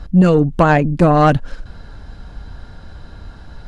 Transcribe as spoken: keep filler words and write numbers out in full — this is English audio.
No, by God!